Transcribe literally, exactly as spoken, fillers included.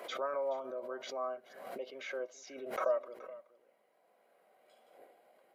Just run it along the ridge line, making sure it's seated properly.